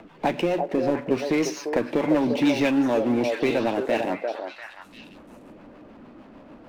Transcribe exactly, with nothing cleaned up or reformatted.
Aquest és el procés que torna oxigen a l'atmosfera de la Terra.